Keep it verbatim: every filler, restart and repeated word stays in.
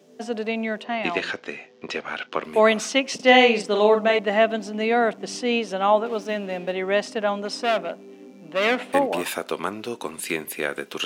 In your town. Y déjate llevar por mi. For in six days the Lord made the heavens and the earth, the seas and all that was in them, but he rested on the seventh. Therefore, empieza tomando conciencia de tus